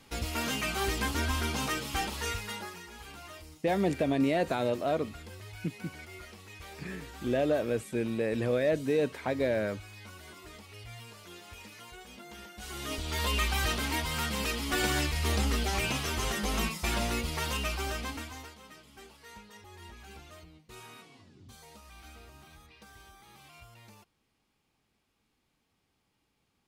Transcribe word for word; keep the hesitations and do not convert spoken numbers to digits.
تعمل تمانيات على الارض. لا لا بس ال- الهوايات ديت حاجة.